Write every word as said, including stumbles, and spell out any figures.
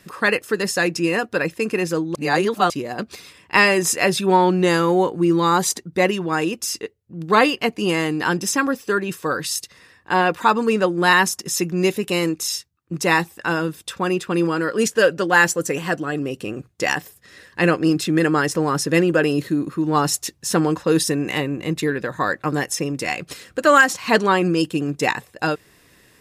credit for this idea, but I think it is a idea. As, as you all know, we lost Betty White right at the end on December thirty-first, uh, probably the last significant death of twenty twenty-one, or at least the, the last, let's say, headline-making death. I don't mean to minimize the loss of anybody who, who lost someone close and, and, and dear to their heart on that same day, but the last headline-making death of